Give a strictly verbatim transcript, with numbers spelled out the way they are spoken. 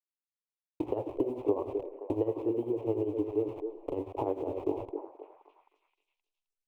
Justin Strong, naturally a Henry and Park